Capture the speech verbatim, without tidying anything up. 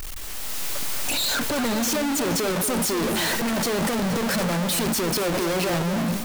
不能先解救自己，那就更不可能去解救别人。